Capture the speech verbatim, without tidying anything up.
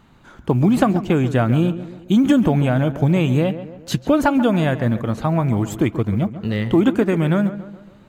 또 문희상 국회의장이 인준 동의안을 본회의에 직권 상정해야 되는 그런 상황이 올 수도 있거든요. 네. 또 이렇게 되면은